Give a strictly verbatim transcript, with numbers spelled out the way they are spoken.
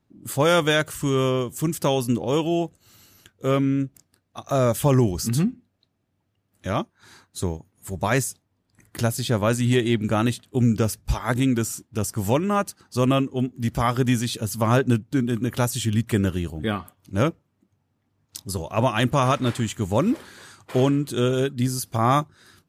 Feuerwerk für fünftausend Euro ähm, äh, verlost. Mhm. Ja, so. Wobei es klassischerweise hier eben gar nicht um das Paar ging, das das gewonnen hat, sondern um die Paare, die sich, es war halt eine, eine klassische Lead-Generierung. Ja. Ne? So, aber ein Paar hat natürlich gewonnen und äh, dieses Paar